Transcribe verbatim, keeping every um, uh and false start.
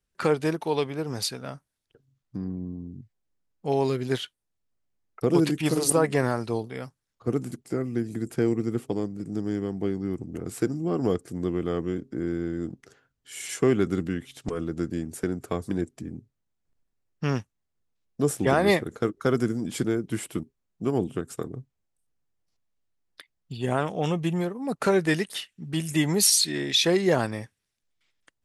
Kara delik olabilir mesela. Hmm. O olabilir. Kara O tip yıldızlar deliklerden genelde oluyor. Kara deliklerle ilgili teorileri falan dinlemeye ben bayılıyorum ya. Senin var mı aklında böyle abi e, şöyledir büyük ihtimalle dediğin, senin tahmin ettiğin? Hı. Nasıldır Yani mesela? Kar kara deliğin içine düştün. Ne olacak sana? yani onu bilmiyorum ama kara delik bildiğimiz e, şey yani.